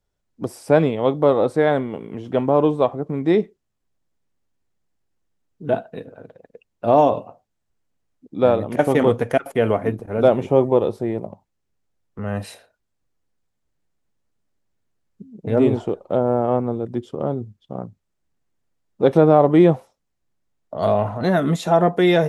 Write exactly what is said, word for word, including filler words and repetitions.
بس ثانية وجبة رئيسية يعني م- مش جنبها رز أو حاجات من دي؟ لا. اه. لا يعني لا مش كافية وجبة. متكافية لوحدها لا لازم مش يكون. وجبة رئيسية لا. ماشي. اديني يلا. سؤال، آه أنا اللي أديك سؤال سؤال. الأكلة دي عربية؟ اه يعني مش عربية،